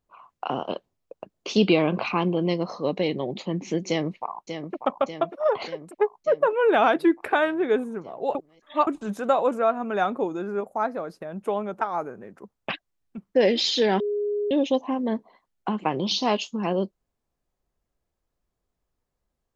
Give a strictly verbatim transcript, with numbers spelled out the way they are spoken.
呃替别人看的那个河北农村自建房，建房，建房，建房，建他们俩还去看这个是什么？我我只知道我只知道他们两口子是花小钱装个大的那种。对，是啊，就是说他们啊，反正晒出来的